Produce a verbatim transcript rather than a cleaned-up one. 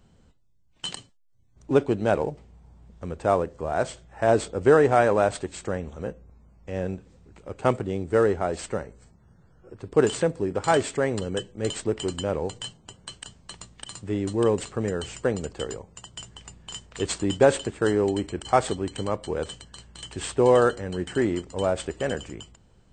liquid metal, a metallic glass, has a very high elastic strain limit and accompanying very high strength. To put it simply, the high strain limit makes liquid metal the world's premier spring material. It's the best material we could possibly come up with to store and retrieve elastic energy.